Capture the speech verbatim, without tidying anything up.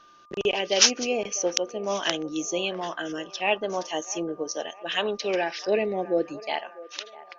بی‌ادبی روی احساسات ما، انگیزه ما، عملکرد ما تاثیر می‌گذارد و همینطور رفتار ما با دیگران.